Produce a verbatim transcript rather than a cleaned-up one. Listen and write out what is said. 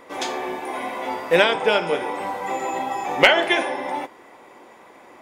And I'm done with it. America?